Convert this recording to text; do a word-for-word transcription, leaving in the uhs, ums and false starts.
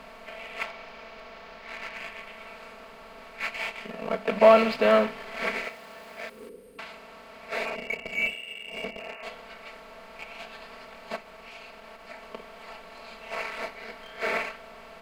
Wipe the bottoms down.